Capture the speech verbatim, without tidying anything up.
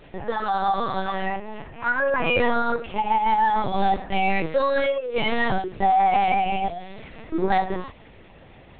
Lord, I don't care what they're going to say. Let us